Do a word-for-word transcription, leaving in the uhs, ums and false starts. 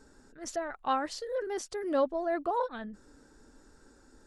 Mister Arson and Mister Noble are gone.